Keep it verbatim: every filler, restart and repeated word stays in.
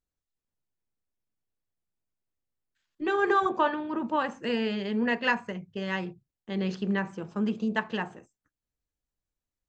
No, no, con un grupo es, eh, en una clase que hay en el gimnasio, son distintas clases.